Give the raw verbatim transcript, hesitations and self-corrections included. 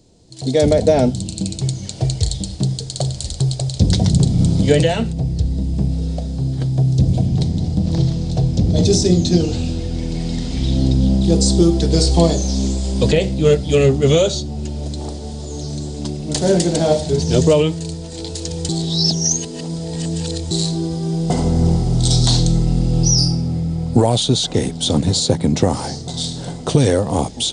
You going back down? You going down? I just seem to get spooked at this point. Okay, you want to you want to reverse? I'm afraid I'm going to have to. No problem. Ross escapes on his second try. Claire opts